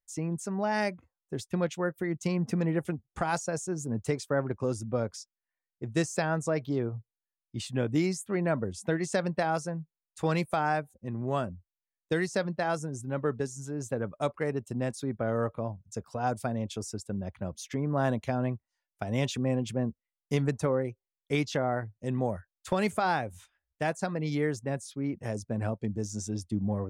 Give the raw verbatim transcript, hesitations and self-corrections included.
seeing some lag. There's too much work for your team, too many different processes, and it takes forever to close the books. If this sounds like you, you should know these three numbers, thirty-seven thousand, twenty-five, and one. thirty-seven thousand is the number of businesses that have upgraded to NetSuite by Oracle. It's a cloud financial system that can help streamline accounting, financial management, inventory, H R, and more. twenty-five, that's how many years NetSuite has been helping businesses do more with